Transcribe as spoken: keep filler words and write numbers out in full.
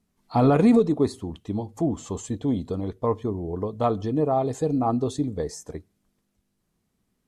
All'arrivo di quest'ultimo fu sostituito nel proprio ruolo dal generale Fernando Silvestri.